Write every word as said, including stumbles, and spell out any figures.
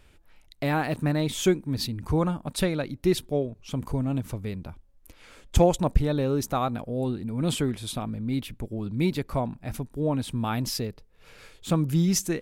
er, at man er i synk med sine kunder og taler i det sprog, som kunderne forventer. Torsten og Per lavede i starten af året en undersøgelse sammen med mediebureauet Mediacom af forbrugernes mindset, som viste,